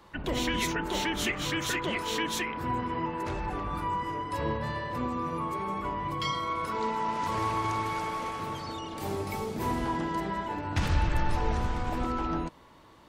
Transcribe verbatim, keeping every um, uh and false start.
失血，失血，失血，失血。